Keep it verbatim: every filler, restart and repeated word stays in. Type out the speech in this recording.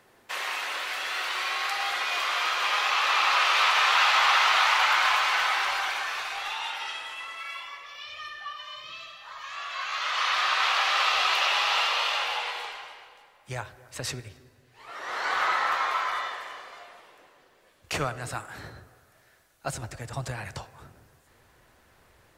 いや、久しぶり。今日は皆さん集まってくれて本当にありがとう。